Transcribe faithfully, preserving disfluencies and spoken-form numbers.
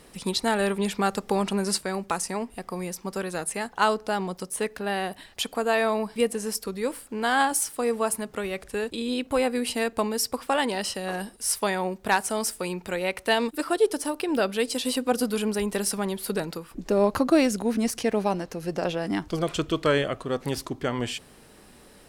techniczne, ale również ma to połączone ze swoją pasją, jaką jest motoryzacja. Auta, motocykle przekładają wiedzę ze studiów na swoje własne projekty i pojawił się pomysł pochwalenia się swoją pracą, swoim projektem. Wychodzi to całkiem dobrze i cieszy się bardzo dużym zainteresowaniem studentów. Do kogo jest głównie skierowane to wydarzenie? To znaczy tutaj akurat nie skupiamy się